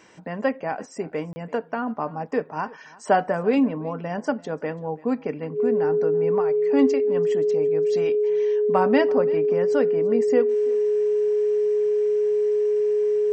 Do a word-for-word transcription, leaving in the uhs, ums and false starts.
Bendaka Siben Yatang Bama Dupa, Satawing Mo Lands of Joben or Guki Lingu Nando Mima Kunji Nimshu Chegupsi. Bameto Gezo gave me